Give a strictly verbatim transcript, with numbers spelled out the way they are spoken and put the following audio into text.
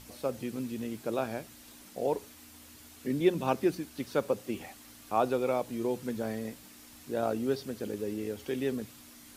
साथ जीवन जीने की कला है और इंडियन भारतीय चिकित्सा पद्धति है। आज अगर आप यूरोप में जाएं या यूएस में चले जाइए, ऑस्ट्रेलिया में